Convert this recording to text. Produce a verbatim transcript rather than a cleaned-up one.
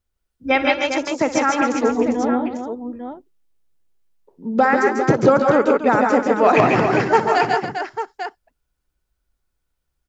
Yemek çok seçen birisi oyunu. Bence dört dörtlük bir Antep'i var.